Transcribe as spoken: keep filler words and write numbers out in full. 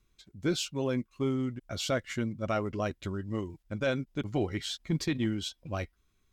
This will include a section that I would like to remove. And then the voice continues like